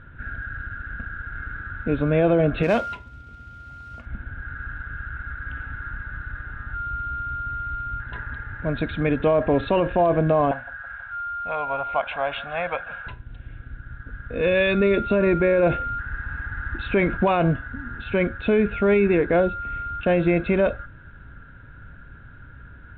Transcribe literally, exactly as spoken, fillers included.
Here's on the other antenna. one hundred sixty metre dipole, solid five and nine. A little bit of fluctuation there, but and then it's only about a strength one, strength two, three. There it goes. Change the antenna.